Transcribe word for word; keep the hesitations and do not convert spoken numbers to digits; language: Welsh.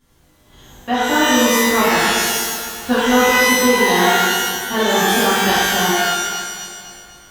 Betha Louise Roberts, cyfnod y Tuduriaid, Helen Sylvester.